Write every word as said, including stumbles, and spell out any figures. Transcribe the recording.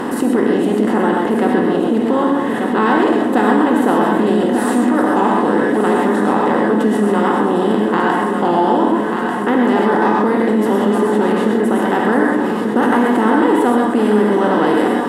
super easy to kind of like pick up and meet people. I found myself being super awkward when I first got there, which is not me at all. I'm never awkward in social situations like ever, but I found myself being like a little like